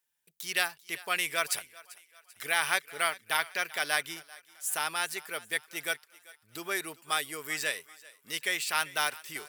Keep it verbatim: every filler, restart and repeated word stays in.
किरा टिप्पणी गर्छन्, ग्राहक र डाक्टरका लागि सामाजिक र व्यक्तिगत दुवै रूपमा यो विजय निकै शानदार थियो।